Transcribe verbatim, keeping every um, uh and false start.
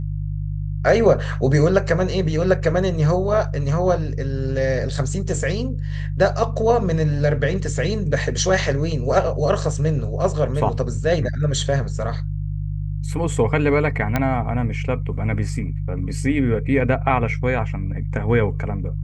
ايوه، وبيقول لك كمان ايه، بيقول لك كمان ان هو ان هو ال ال- ال خمسين تسعين ده اقوى من ال اربعين تسعين بح- بشويه حلوين، وأ- وارخص منه واصغر منه. صح. طب ازاي ده؟ انا مش فاهم الصراحه. بس بص، هو خلي بالك يعني، انا انا مش لابتوب، انا بي سي، فالبي سي بيبقى فيه اداء اعلى شويه عشان التهويه والكلام ده.